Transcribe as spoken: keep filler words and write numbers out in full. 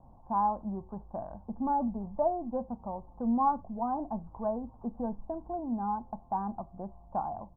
style you prefer. It might be very difficult to mark wine as great if you're simply not a fan of this style.